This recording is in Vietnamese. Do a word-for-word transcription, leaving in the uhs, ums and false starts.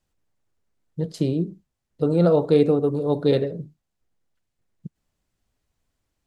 Nhất trí. Tôi nghĩ là ok thôi, tôi nghĩ ok đấy.